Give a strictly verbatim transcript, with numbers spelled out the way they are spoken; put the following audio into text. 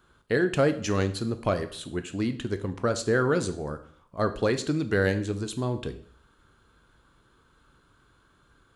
Airtight joints in the pipes, which lead to the compressed air reservoir, are placed in the bearings of this mounting.